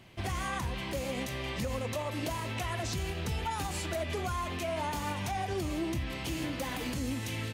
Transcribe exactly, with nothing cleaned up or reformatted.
だって喜びや悲しみも全て分け合える君がいる